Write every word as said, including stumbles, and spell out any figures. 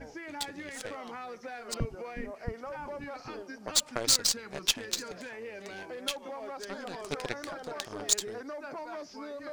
Seeing how you ain't from Hollis Avenue, boy. Ain't no bum wrestling. Which process am I trying to start? Ain't no bum wrestling. Ain't no bum wrestling.